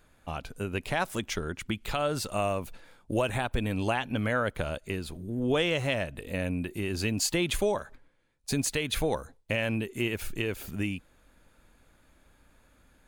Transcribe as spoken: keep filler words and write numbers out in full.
The Catholic Church, because of what happened in Latin America, is way ahead and is in stage four. It's in stage four. And if if the